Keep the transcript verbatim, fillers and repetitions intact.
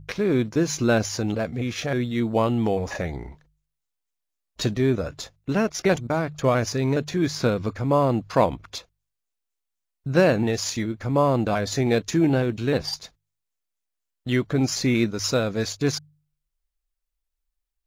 conclude this lesson, let me show you one more thing. To do that, let's get back to icing a two server command prompt. Then issue command icing a two node list. You can see the service description